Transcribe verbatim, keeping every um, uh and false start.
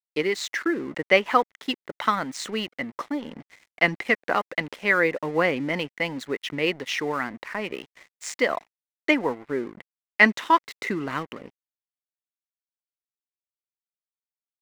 It is true that they helped keep the pond sweet and clean, and picked up and carried away many things which made the shore untidy. Still, they were rude, and talked too loudly.